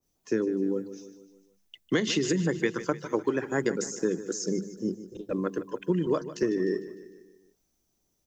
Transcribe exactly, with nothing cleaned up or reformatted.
ماشي، ذهنك بيتفتح وكل حاجة، بس بس م- لما تبقى طول الوقت